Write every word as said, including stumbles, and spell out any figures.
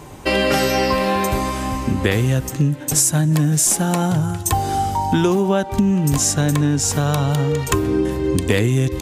දැයත් සනසා ලොවත් සනසා දැයට